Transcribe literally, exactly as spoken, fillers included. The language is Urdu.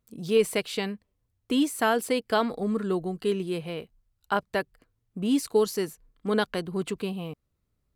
یہ سیکشن تیس سال سے کم عمر لوگوں کے لیے ہے اب تک بیس کورسز منعقد ہو چکے ہیں۔